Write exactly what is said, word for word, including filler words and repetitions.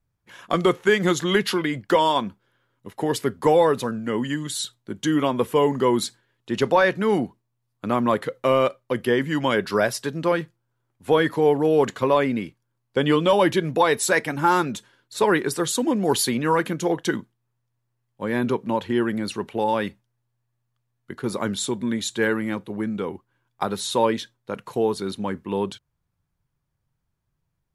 And the thing has literally gone. Of course, the guards are no use. The dude on the phone goes, "Did you buy it new?" And I'm like, uh, I gave you my address, didn't I? Vico Road, Killiney. Then you'll know I didn't buy it second hand. Sorry, is there someone more senior I can talk to? I end up not hearing his reply, because I'm suddenly staring out the window at a sight that causes my blood